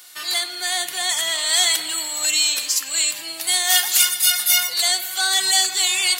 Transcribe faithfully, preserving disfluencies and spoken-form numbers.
لما بقى له ريش وجناح لف على غير